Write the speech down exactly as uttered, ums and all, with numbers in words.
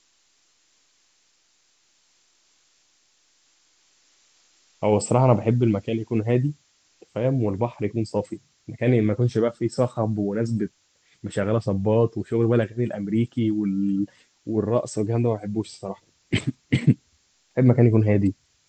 هو الصراحة أنا بحب المكان يكون هادي، فاهم، والبحر يكون صافي. مكان ما يكونش بقى فيه صخب وناس بت- مشغلة صبات وشغل بقى الأغاني الأمريكي وال... والرقص والكلام ده ما بحبوش الصراحة. بحب مكان يكون هادي.